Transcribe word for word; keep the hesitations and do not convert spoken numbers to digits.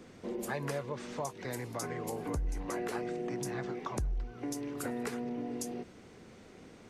I never fucked anybody over in my life. Didn't have a comment. You got that?